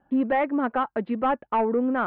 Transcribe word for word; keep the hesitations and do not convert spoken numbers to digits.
ही bag म्हाका अजिबात आवडूंक ना